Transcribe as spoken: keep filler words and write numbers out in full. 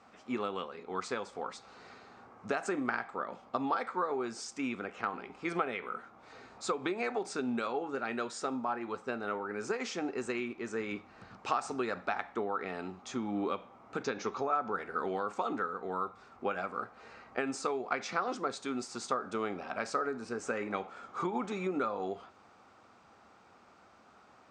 Eli Lilly or Salesforce. That's a macro. A micro is Steve in accounting. He's my neighbor. So being able to know that I know somebody within an organization is a is a possibly a backdoor in to a potential collaborator or funder or whatever. And so I challenged my students to start doing that. I started to say, you know, who do you know